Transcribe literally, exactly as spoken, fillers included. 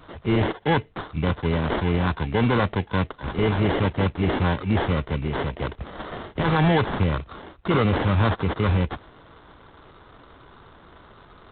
és ott befolyásolják a gondolatokat, az érzéseket és a viselkedéseket. Ez a módszer különösen hasznos lehet